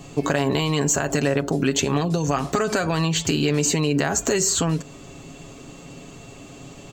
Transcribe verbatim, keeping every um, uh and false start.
ucraineni în satele Republicii Moldova. Protagoniștii emisiunii de astăzi sunt